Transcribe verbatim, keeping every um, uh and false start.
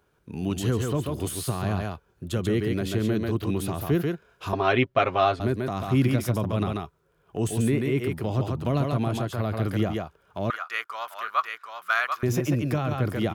مجھے اس وقت غصہ آیا جب ایک نشے میں دھت مسافر ہماری پرواز میں تاخیر کا سبب بنا۔ اس نے ایک بہت بڑا تماشا کھڑا کر دیا اور ٹیک آف کے وقت بیٹھنے سے انکار کر دیا۔